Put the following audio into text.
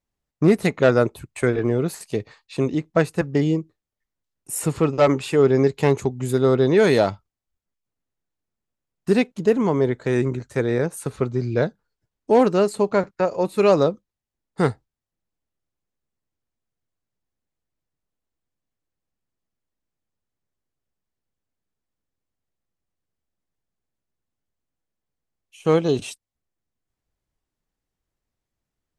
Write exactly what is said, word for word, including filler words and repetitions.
Niye tekrardan Türkçe öğreniyoruz ki? Şimdi ilk başta beyin sıfırdan bir şey öğrenirken çok güzel öğreniyor ya. Direkt gidelim Amerika'ya, İngiltere'ye sıfır dille. Orada sokakta oturalım. Heh, şöyle işte.